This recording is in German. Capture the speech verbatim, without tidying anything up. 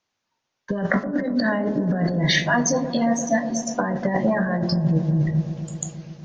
Der Brückenteil über der Schweizer Erster ist weiter erhalten geblieben.